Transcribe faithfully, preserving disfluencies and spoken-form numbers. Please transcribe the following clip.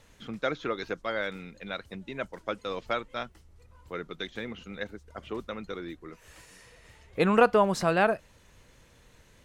es un tercio de lo que se paga en, en la Argentina por falta de oferta, por el proteccionismo, es, un, es absolutamente ridículo. En un rato vamos a hablar